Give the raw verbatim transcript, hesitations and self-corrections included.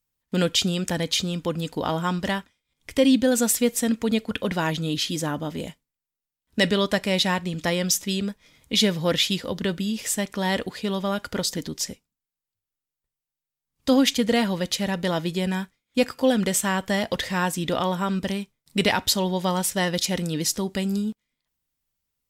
V nočním tanečním podniku Alhambra, který byl zasvěcen poněkud odvážnější zábavě. Nebylo také žádným tajemstvím, že v horších obdobích se Claire uchylovala k prostituci. Toho štědrého večera byla viděna, jak kolem desáté odchází do Alhambry, kde absolvovala své večerní vystoupení